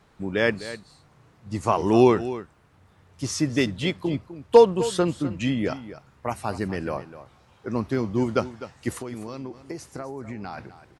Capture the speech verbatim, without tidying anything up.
mulheres de valor, que se dedicam todo santo dia para fazer melhor. Eu não tenho dúvida que foi um ano extraordinário.